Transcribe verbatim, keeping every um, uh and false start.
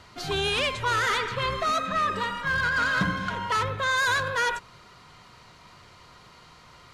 去船全都靠着他。